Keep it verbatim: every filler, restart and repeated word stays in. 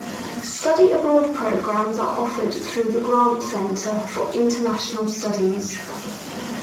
Study abroad programmes are offered through the Grant Centre for International Studies.